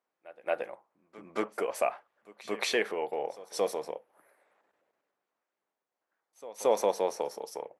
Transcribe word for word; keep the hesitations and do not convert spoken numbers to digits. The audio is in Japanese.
なんていうのブックをさブックシェルフをこうそうそうそうそうそうそうそうそうそうそう